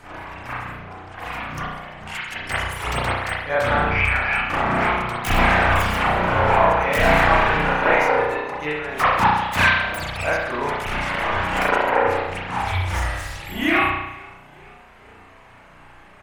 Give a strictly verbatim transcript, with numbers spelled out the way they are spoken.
Yes, I'm okay, I'm up in the basement. Getting that's cool. Yeah.